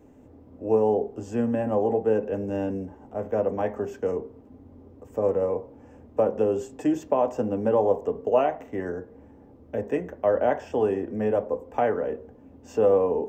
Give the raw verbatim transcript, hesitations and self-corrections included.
We'll zoom in a little bit, and then I've got a microscope photo. But those two spots in the middle of the black here, I think are actually made up of pyrite. So